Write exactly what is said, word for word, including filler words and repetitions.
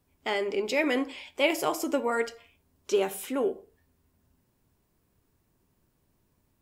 And in German, there's also the word der Floh.